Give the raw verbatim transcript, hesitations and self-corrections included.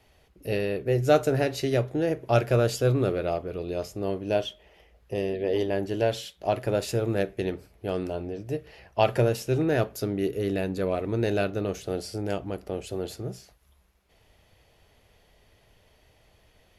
Ee, ve zaten her şeyi yaptığımda hep arkadaşlarımla beraber oluyor aslında. Hobiler e, ve eğlenceler arkadaşlarımla hep benim yönlendirdi. Arkadaşlarınla yaptığın bir eğlence var mı? Nelerden hoşlanırsınız? Ne yapmaktan hoşlanırsınız?